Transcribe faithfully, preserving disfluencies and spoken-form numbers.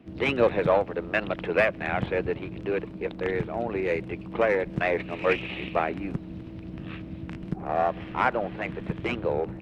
Dingell has offered amendment to that now, said that he can do it if there is only a declared national emergency by you. Uh, I don't think that the Dingell